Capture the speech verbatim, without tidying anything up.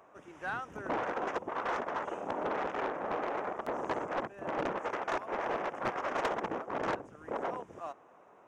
Looking down third. That's a result of